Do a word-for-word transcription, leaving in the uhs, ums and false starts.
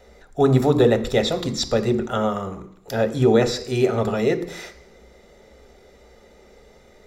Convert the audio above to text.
Au niveau de l'application qui est disponible en euh, iOS et Android,